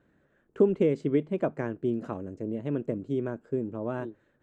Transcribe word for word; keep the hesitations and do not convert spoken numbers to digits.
ทุ่มเทชีวิตให้กับการปีนเขาหลังจากนี้ให้มันเต็มที่มากขึ้นเพราะว่า